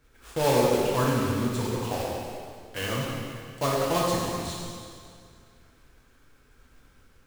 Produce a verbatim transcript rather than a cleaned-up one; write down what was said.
Follow the turning movements of the column, and, by consequence,